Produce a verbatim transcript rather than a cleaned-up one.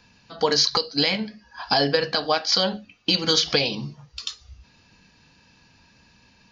por Scott Glenn, Alberta Watson y Bruce Payne.